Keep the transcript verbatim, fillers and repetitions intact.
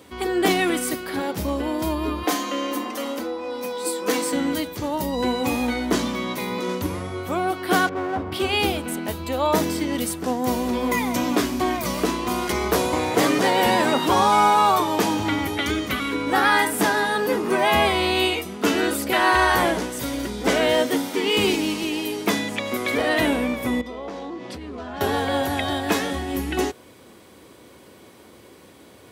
And there is a couple just recently born. For a couple of kids, a doll to this bone. And their home lies under gray blue skies, where the fields turn from gold to ice.